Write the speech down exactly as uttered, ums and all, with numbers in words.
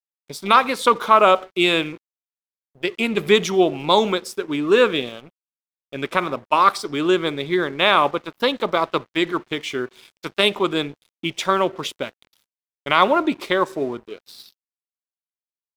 is to not get so caught up in the individual moments that we live in and the kind of the box that we live in, the here and now, but to think about the bigger picture, to think with an eternal perspective. And I want to be careful with this.